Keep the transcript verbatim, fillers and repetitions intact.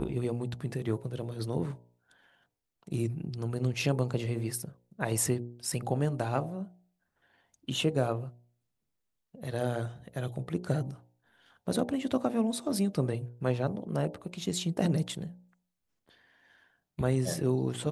eu ia muito pro interior quando era mais novo e não, não tinha banca de revista. Aí você, você encomendava e chegava. Era, era complicado. Mas eu aprendi a tocar violão sozinho também. Mas já no- na época que já existia internet, né? Mas É. eu só